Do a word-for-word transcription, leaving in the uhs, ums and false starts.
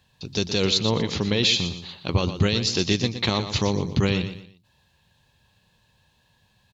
that there is no information about brains that didn't come from a brain.